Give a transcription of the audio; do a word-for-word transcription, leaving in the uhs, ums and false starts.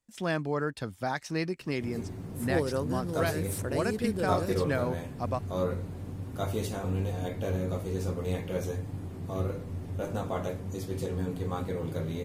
its land border to vaccinated Canadians next month. What did Pete Falcons know about? और काफी अच्छा उन्होंने actor है, काफी अच्छा बढ़िया एक्ट्रेस है और रत्ना पाठक इस पिक्चर में उनकी माँ के रोल कर रही है।